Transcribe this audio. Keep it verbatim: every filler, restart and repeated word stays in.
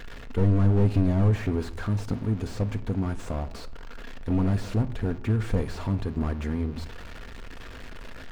During my waking hours she was constantly the subject of my thoughts, and when I slept her dear face haunted my dreams.